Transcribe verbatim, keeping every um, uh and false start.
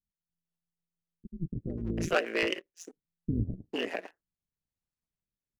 It's like this. Yeah.